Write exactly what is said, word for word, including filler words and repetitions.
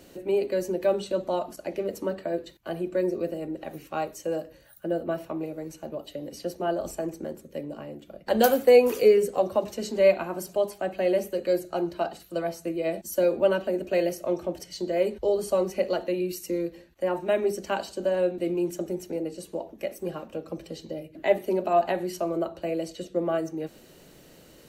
With me, it goes in a gum shield box. I give it to my coach and he brings it with him every fight so that I know that my family are ringside watching. It's just my little sentimental thing that I enjoy. Another thing is on competition day, I have a Spotify playlist that goes untouched for the rest of the year. So when I play the playlist on competition day, all the songs hit like they used to. They have memories attached to them. They mean something to me and they just what gets me hyped on competition day. Everything about every song on that playlist just reminds me of